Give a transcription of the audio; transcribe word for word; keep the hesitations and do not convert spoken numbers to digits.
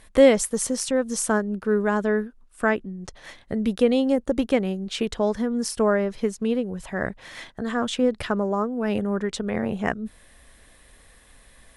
this the sister of the sun grew rather frightened, and beginning at the beginning, she told him the story of his meeting with her, and how she had come a long way in order to marry him.